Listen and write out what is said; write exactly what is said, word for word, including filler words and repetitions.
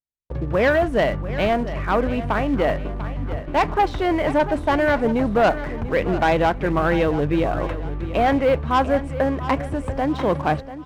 Where is it, and how do we find it? That question is at the center of a new book written by Doctor Mario Livio, and it posits an existential question.